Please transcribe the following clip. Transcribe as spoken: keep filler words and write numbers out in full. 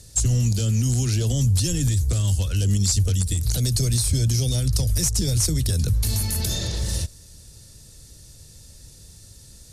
D'un nouveau gérant bien aidé par la municipalité. La météo à l'issue du journal temps estival ce week-end.